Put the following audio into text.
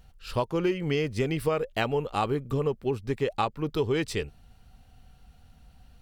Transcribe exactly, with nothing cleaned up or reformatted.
সকলেই মেয়ে জেনিফার এমন আবেগঘন পোস্ট দেখে আপ্লুত হয়েছেন